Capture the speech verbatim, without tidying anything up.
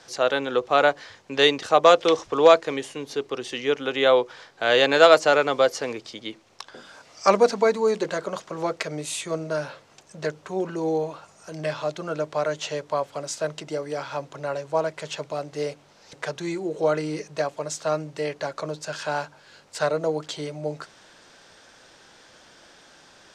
څارنې لپاره د انتخاباتو خپلواک کمیسیون څه پروسیجر لري او یعنې دغه څارنه باید څنګه کیږي؟ البته باید ووایو د ټاکنو خپلواک کمیسیون د ټولو نهادونو لپاره چې په افغانستان کې دی او یا هم په نړیواله کچه باندې که دوی وغواړي د افغانستان د ټاکنو څخه څارنه وکړي، موږ